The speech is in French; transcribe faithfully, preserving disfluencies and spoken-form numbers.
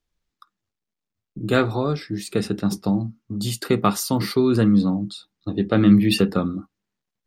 Gavroche, jusqu'à cet instant, distrait par cent choses amusantes, n'avait pas même vu cet homme.